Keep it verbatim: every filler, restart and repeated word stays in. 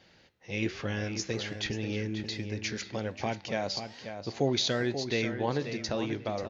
Hey friends, thanks for tuning in to the Church Planner Podcast. Before we started today, wanted to tell you about our